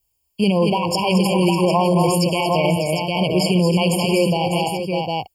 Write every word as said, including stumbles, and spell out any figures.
you know, that time we were all in this together, and it was, you know, nice to hear that